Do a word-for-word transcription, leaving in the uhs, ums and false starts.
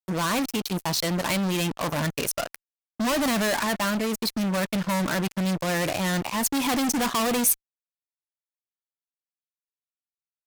live teaching session that I'm leading over on Facebook. More than ever, our boundaries between work and home are becoming blurred, and as we head into the holiday season,